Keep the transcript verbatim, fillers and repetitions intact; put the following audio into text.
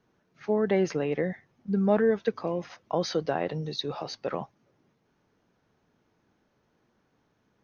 Four days later, the mother of the calf also died in the zoo hospital.